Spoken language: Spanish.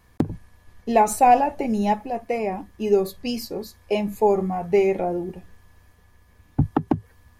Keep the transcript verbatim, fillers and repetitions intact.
La sala tenía platea y dos pisos en forma de herradura.